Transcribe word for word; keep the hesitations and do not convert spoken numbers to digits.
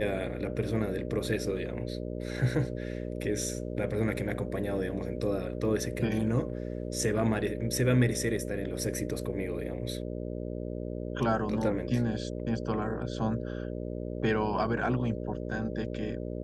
a la persona del proceso, digamos, que es la persona que me ha acompañado, digamos, en toda, todo ese camino, sí. se, va a mere- se va a merecer estar en los éxitos conmigo, digamos. Claro, no, Totalmente. tienes, tienes toda la razón. Pero, a ver, algo importante que